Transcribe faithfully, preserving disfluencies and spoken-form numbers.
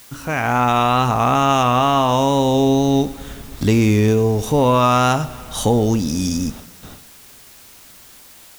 好，榴花后意。